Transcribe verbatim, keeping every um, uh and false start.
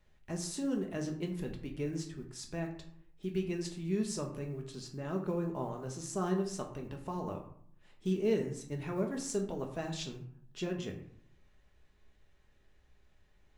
As soon as an infant begins to expect, he begins to use something which is now going on as a sign of something to follow. He is, in however simple a fashion, judging.